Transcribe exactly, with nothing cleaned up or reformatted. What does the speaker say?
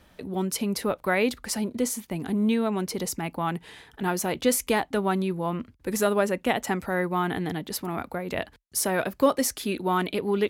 wanting to upgrade, because I this is the thing, I knew I wanted a Smeg one, and I was like, just get the one you want, because otherwise I'd get a temporary one and then I just want to upgrade it. So I've got this cute one. It will